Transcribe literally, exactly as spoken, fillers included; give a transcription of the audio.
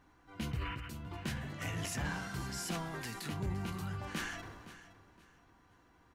Elsa sans détour.